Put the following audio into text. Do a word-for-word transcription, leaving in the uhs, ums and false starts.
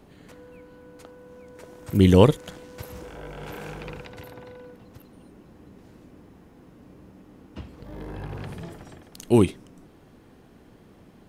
Milord. Uy.